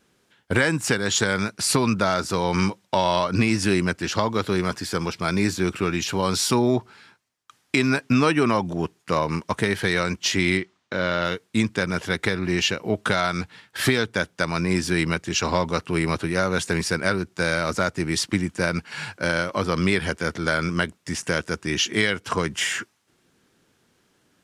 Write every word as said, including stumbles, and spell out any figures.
Rendszeresen szondázom a nézőimet és hallgatóimat, hiszen most már nézőkről is van szó. Én nagyon aggódtam a Kejfej Jancsi internetre kerülése okán, féltettem a nézőimet és a hallgatóimat, hogy elvesztem, hiszen előtte az á té vé Spiriten az a mérhetetlen megtiszteltetés ért, hogy